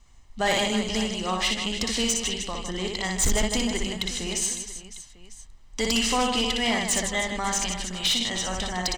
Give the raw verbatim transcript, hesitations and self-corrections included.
By enabling the option Interface Pre-Populate and selecting the interface, the default gateway and subnet mask information is automatically